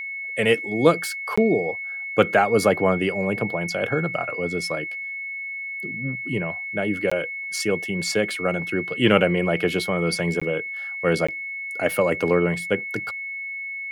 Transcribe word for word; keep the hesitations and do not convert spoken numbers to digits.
and it looks cool. But that was like one of the only complaints I had heard about it was it's like, you know, now you've got SEAL Team Six running through, you know what I mean? Like, it's just one of those things of it, whereas like, I felt like the Lord of the Rings, like the